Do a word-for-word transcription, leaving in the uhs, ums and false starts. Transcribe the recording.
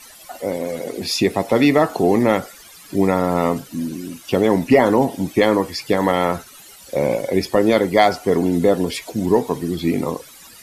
eh, si è fatta viva con una, chiamiamo un piano, un piano che si chiama eh, risparmiare gas per un inverno sicuro, proprio così, no?